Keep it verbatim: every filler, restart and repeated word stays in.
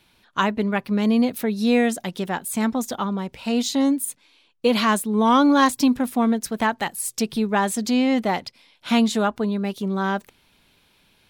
I've been recommending it for years. I give out samples to all my patients. It has long-lasting performance without that sticky residue that hangs you up when you're making love.